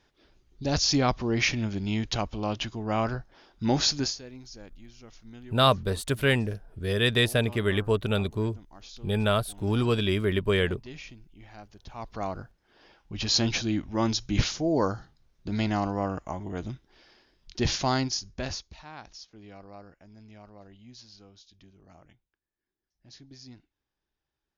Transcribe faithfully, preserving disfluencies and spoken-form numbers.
That's the operation of the new topological router. Most of the settings that users are familiar with. నా best friend వేరే దేశానికి వెళ్ళిపోతున్నందుకు నిన్న school వదిలి వెళ్ళిపోయాడు. In addition, you have the top router, which essentially runs before the main auto router algorithm, defines the best paths for the auto router, and then the auto router uses those to do the routing. That's going to be